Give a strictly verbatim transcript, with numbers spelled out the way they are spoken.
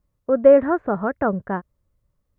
ଓ ଦେଢ଼ଶହ ଟଙ୍କା।